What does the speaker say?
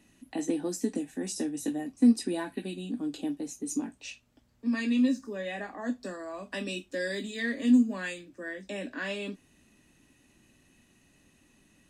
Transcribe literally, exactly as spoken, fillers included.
as they hosted their first service event since reactivating on campus this March. My name is Glorietta Arturo. I'm a third year in Weinberg, and I am